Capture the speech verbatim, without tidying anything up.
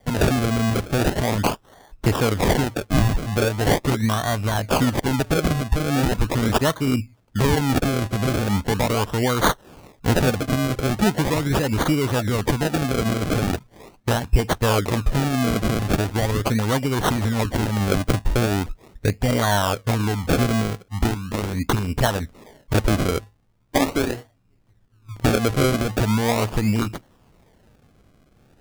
and in the first part, to sort of shift the, the stigma of that chief independent attorney opportunity. Jackie, going to the division for better or for worse, instead of, in people, like you said, the Steelers have to go to the that Pittsburgh completely whether it's in the regular season or to them to prove that they are a legitimate big team. Kevin, what is it? The third to more from week